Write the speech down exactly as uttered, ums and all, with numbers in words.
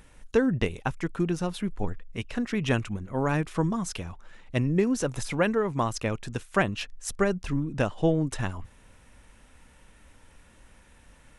Third day after Kutuzov's report, a country gentleman arrived from Moscow, and news of the surrender of Moscow to the French spread through the whole town.